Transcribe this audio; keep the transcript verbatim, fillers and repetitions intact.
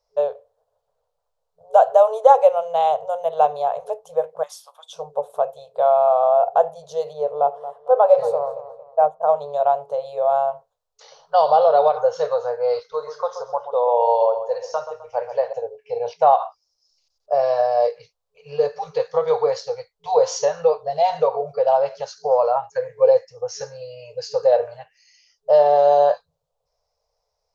eh, da, da un'idea che non è, non è la mia, infatti per questo faccio un po' fatica a digerirla. Poi magari sono in realtà un ignorante io, eh. No, ma allora guarda, sai cosa? Che il tuo discorso è molto interessante e mi fa riflettere perché in realtà eh, il, il punto è proprio questo, che tu essendo, venendo comunque dalla vecchia scuola, tra virgolette, passami questo termine, eh,